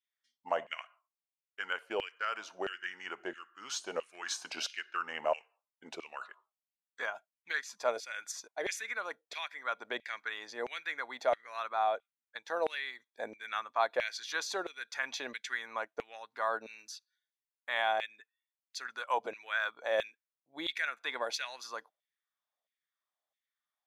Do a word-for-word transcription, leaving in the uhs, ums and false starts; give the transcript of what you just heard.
might not. And I feel like that is where they need a bigger boost and a voice to just get their name out into the market. Yeah, makes a ton of sense. I guess thinking of like talking about the big companies, you know, one thing that we talk a lot about internally and, and on the podcast is just sort of the tension between like the walled gardens and sort of the open web. And we kind of think of ourselves as like